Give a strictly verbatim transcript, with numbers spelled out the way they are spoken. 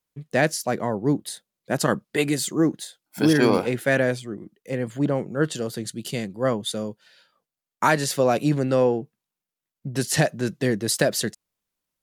That's like our roots. That's our biggest roots. For Literally sure. a fat ass root. And if we don't nurture those things, we can't grow. So I just feel like even though the te- the, the the steps are